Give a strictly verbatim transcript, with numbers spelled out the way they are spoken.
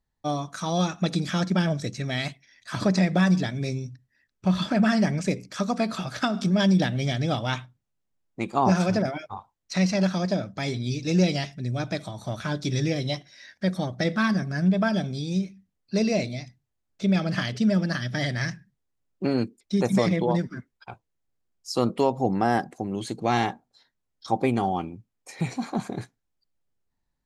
เออเขาอะมากินข้าวที่บ้านผมเสร็จใช่ไหมเขาก็จะไปบ้านอีกหลังหนึ่งพอเขาไปบ้านอีกหลังเสร็จเขาก็ไปขอข้าวกินบ้านอีกหลังหนึ่งอ่ะนึกออกปะนึกอแล้วอกครับเขาก็จะแบบว่านึกออกใช่ใช่แล้วเขาก็จะแบบไปอย่างนี้เรื่อยๆไงหมายถึงว่าไปขอขอข้าวกินเรื่อยๆอย่างเงี้ยไปขอไปบ้านหลังนั้นไปบ้านหลังนี้เรื่อยๆอย่างเงี้ยที่แมวมันหายที่แมวมันหายไปอะนะอืมแต่ที่ที่แม่เคยส่วนตัวพูดให้ฟังครับส่วนตัวผมอะผมรู้สึกว่าเขาไปนอน